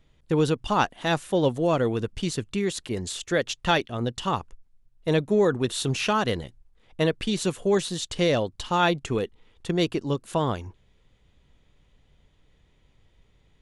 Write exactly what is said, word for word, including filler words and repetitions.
There was a pot half full of water with a piece of deerskin stretched tight on the top, and a gourd with some shot in it, and a piece of horse's tail tied to it to make it look fine.